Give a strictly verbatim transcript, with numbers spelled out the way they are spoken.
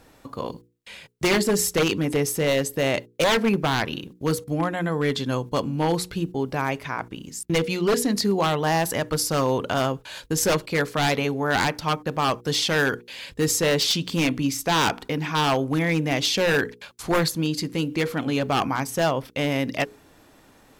There's a statement that says that everybody was born an original, but most people die copies. And if you listen to our last episode of the Self-Care Friday, where I talked about the shirt that says she can't be stopped, and how wearing that shirt forced me to think differently about myself. And at